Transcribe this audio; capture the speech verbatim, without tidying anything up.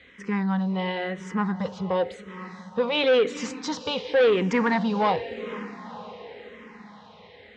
what's going on in there, some other bits and bobs. But really, it's just, just be free and do whatever you want.